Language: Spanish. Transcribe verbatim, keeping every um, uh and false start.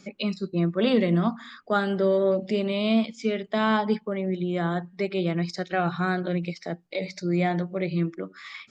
en su tiempo libre, ¿no? Cuando tiene cierta disponibilidad de que ya no está trabajando ni que está estudiando, por ejemplo.